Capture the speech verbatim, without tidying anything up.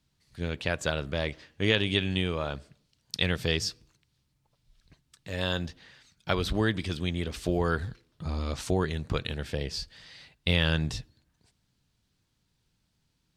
The cat's out of the bag. We got to get a new uh, interface. And I was worried because we need a four, uh, four input interface. And